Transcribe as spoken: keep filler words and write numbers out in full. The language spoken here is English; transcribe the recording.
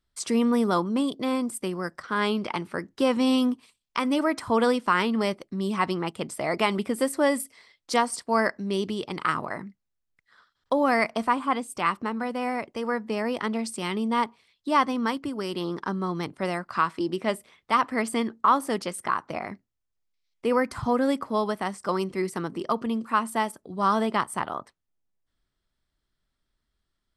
extremely low maintenance, they were kind and forgiving, and they were totally fine with me having my kids there again because this was just for maybe an hour. Or if I had a staff member there, they were very understanding that, yeah, they might be waiting a moment for their coffee because that person also just got there. They were totally cool with us going through some of the opening process while they got settled.